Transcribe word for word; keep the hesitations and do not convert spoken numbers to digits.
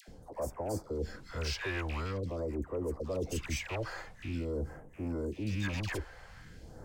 en passant que euh, chez les Word, dans l'agricole, dans la construction, une, une, une dynamique